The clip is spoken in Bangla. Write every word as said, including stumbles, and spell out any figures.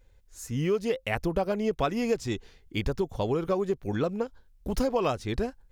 সিইও যে এত টাকা নিয়ে পালিয়ে গেছে এটা তো খবরের কাগজে পড়লাম না! কোথায় বলা আছে এটা?